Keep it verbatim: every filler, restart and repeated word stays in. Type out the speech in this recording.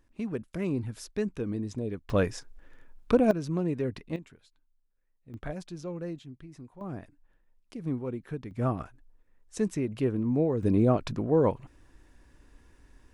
he would fain have spent them in his native place, put out his money there to interest, and passed his old age in peace and quiet, giving what he could to God, since he had given more than he ought to the world.